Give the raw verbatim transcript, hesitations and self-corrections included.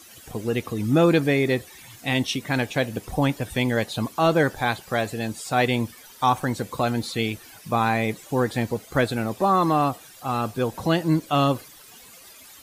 politically motivated. And she kind of tried to point the finger at some other past presidents, citing offerings of clemency by, for example, President Obama, uh, Bill Clinton of